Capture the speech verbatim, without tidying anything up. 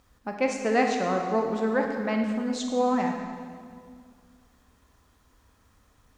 I guess the letter I brought was a recommend from the Squire.